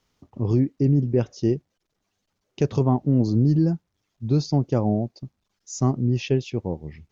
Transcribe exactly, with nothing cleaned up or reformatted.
Rue Émile Berthier, quatre-vingt-onze mille deux cent quarante Saint-Michel-sur-Orge